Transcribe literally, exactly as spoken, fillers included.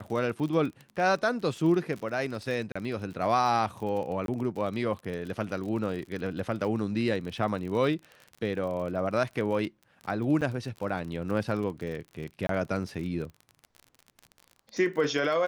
jugar al fútbol, cada tanto surge por ahí, no sé, entre amigos del trabajo o algún grupo de amigos que le falta alguno y que le, le falta uno un día y me llaman y voy, pero la verdad es que voy algunas veces por año, no es algo que, que, que haga tan seguido. Sí, pues yo la